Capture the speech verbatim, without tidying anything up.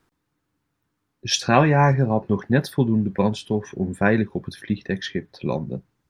De straaljager had nog net voldoende brandstof om veilig op het vliegdekschip te landen.